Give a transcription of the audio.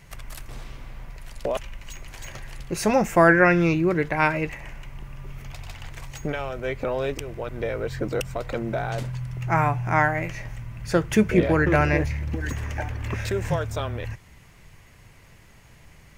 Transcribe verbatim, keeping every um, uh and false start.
What? If someone farted on you, you would have died. No, they can only do one damage because they're fucking bad. Oh, alright. So two people yeah. would have done it. Two farts on me.